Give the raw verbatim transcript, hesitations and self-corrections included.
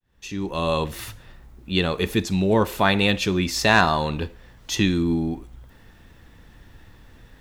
issue of, you know, if it's more financially sound to